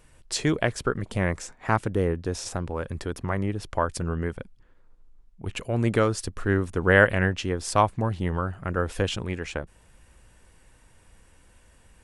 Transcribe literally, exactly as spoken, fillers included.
Two expert mechanics half a day to disassemble it into its minutest parts and remove it, which only goes to prove the rare energy of sophomore humor under efficient leadership.